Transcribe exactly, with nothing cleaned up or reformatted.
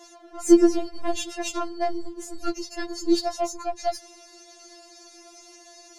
Sie versuchen, Menschen verstanden werden, müssen Wirklichkeit ist nicht erfassen komplett.